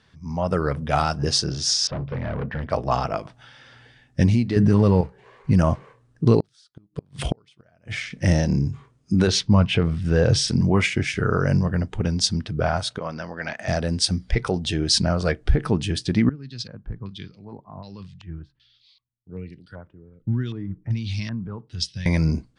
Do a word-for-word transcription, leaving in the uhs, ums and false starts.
Mother of God, this is something I would drink a lot of. And he did the little, you know, little scoop of horseradish and this much of this and Worcestershire, and we're going to put in some Tabasco, and then we're going to add in some pickle juice. And I was like, pickle juice? Did he really just add pickle juice? A little olive juice. Really getting crafty with it. Really. And he hand built this thing, and